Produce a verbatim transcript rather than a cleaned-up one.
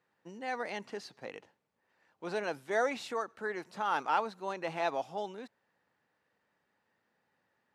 never anticipated was that in a very short period of time, I was going to have a whole new